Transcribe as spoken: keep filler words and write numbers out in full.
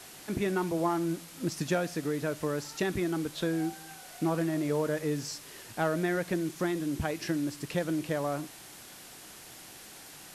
Champion number one, Mister Joe Segrito for us. Champion number two, not in any order, is our American friend and patron, Mister Kevin Keller.